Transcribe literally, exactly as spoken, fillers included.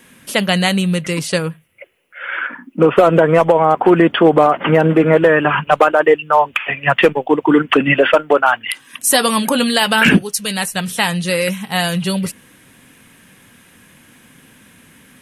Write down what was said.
Hlanganani Midday Show. Nosanda ngiyabonga kakhulu ithuba, ngiyanibingelela nabalaleli nonke, ngiyathemba uNkulunkulu unigcinile, sanibonani. Siyabonga mkhulu Mlaba ukuthi ube nathi namhlanje njengoba